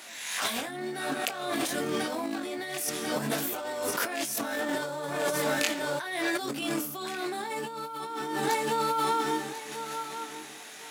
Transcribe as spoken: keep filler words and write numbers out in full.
I am not bound to loneliness when I follow Christ my Lord. I am looking for my Lord, my Lord.